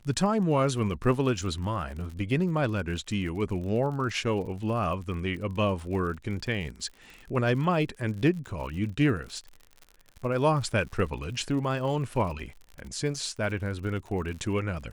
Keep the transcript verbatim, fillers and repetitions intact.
The time was when the privilege was mine of beginning my letters to you with a warmer show of love than the above word contains, when I might and did call you dearest. But I lost that privilege through my own folly, and since that it has been accorded to another.